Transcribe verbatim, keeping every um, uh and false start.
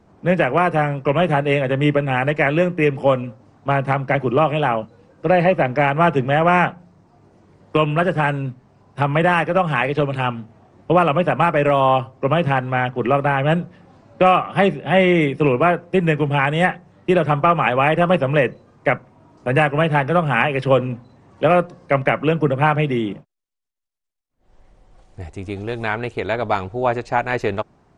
เนื่องจากว่าทางกรมราชทัณฑ์เองอาจจะมีปัญหาในการเรื่องเตรียมคนมาทำการขุดลอกให้เราก็ได้ให้สั่งการว่าถึงแม้ว่ากรมราชทัณฑ์ทำไม่ได้ก็ต้องหาเอกชนมาทำเพราะว่าเราไม่สามารถไปรอกรมราชทัณฑ์มาขุดลอกได้เพราะฉะนั้นก็ให้ให้สรุปว่าสิ้นเดือนกุมภาเนี้ยที่เราทำเป้าหมายไว้ถ้าไม่สำเร็จกับสัญญากรมราชทัณฑ์ก็ต้องหาเอกชนแล้วก็กำกับเรื่องคุณภาพให้ดีจริงๆเรื่องน้ำในเขตลาดกระบังผู้ว่าชัดชาติน่าเชิญ